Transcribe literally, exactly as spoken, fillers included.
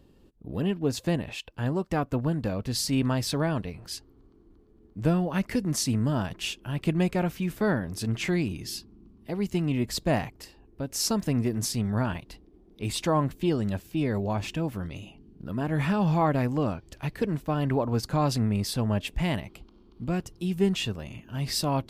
When it was finished, I looked out the window to see my surroundings. Though I couldn't see much, I could make out a few ferns and trees. Everything you'd expect, but something didn't seem right. A strong feeling of fear washed over me. No matter how hard I looked, I couldn't find what was causing me so much panic. But eventually, I saw